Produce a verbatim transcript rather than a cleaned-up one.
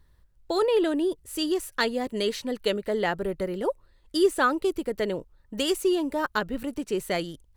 పూణెలోని CSIR national chemical లాబొరేటరీలో ఈ సాంకేతికతను దేశీయంగా అభివృద్ధి చేశాయి.